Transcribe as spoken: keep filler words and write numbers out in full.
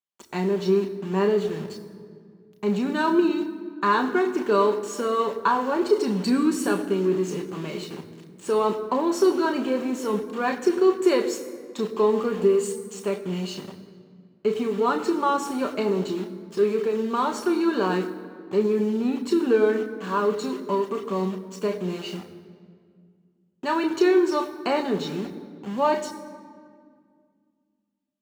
energy management. And you know me, I'm practical, so I want you to do something with this information. So I'm also going to give you some practical tips to conquer this stagnation. If you want to master your energy so you can master your life, then you need to learn how to overcome stagnation. Now, in terms of energy, what